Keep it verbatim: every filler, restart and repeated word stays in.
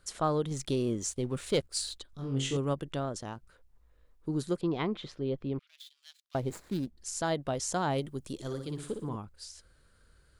followed his gaze. They were fixed on mm. Monsieur Robert Darzac, who was looking anxiously at the impression left by his feet side by side with the elegant footmarks.